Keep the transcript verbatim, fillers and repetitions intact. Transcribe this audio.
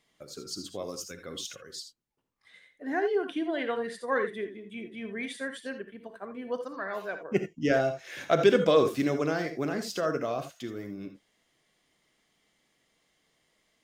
as well as the ghost stories. And how do you accumulate all these stories? Do you, do you, do you research them? Do people come to you with them, or how does that work? Yeah, a bit of both. You know, when I when I started off doing